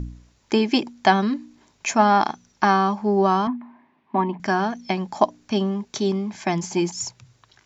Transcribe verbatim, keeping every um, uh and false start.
David Tham, Chua Ah Huwa Monica and Kwok Peng Kin Francis.